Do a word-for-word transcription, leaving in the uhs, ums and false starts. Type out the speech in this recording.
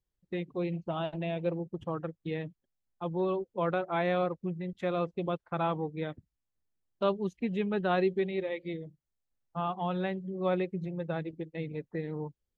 जैसे कोई इंसान है, अगर वो कुछ ऑर्डर किया है, अब वो ऑर्डर आया और कुछ दिन चला, उसके बाद खराब हो गया, तब उसकी जिम्मेदारी पे नहीं रहेगी। हाँ, ऑनलाइन वाले की जिम्मेदारी पे नहीं लेते हैं वो।